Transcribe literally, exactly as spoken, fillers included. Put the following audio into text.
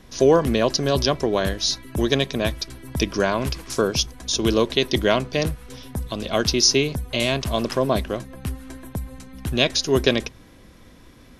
four male-to-male jumper wires, we're going to connect the ground first. So we locate the ground pin on the R T C and on the Pro Micro. Next, we're going to